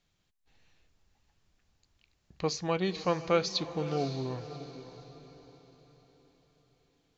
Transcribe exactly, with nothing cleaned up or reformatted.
посмотреть фантастику новую